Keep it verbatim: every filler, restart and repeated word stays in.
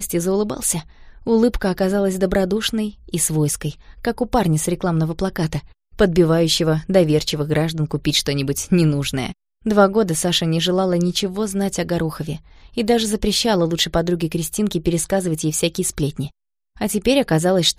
Стив заулыбался. Улыбка оказалась добродушной и свойской, как у парня с рекламного плаката, подбивающего доверчивых граждан купить что-нибудь ненужное. Два года Саша не желала ничего знать о Горохове и даже запрещала лучшей подруге Кристинке пересказывать ей всякие сплетни. А теперь оказалось, что